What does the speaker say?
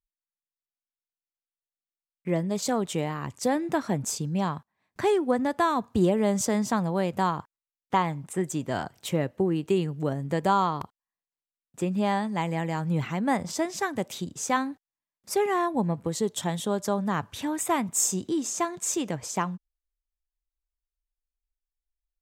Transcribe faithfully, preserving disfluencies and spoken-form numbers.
人的嗅觉啊，真的很奇妙，可以闻得到别人身上的味道，但自己的却不一定闻得到。今天来聊聊女孩们身上的体香。虽然我们不是传说中那飘散奇异香气的香，